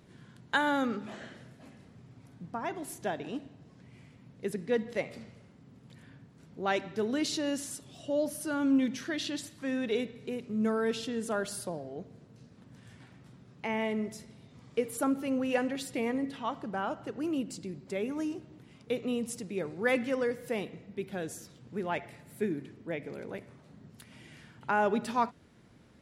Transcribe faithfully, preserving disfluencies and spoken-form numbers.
Um, Bible study is a good thing. Like delicious, wholesome, nutritious food, it, it nourishes our soul. And it's something we understand and talk about that we need to do daily. It needs to be a regular thing because we like food regularly. Uh, we talk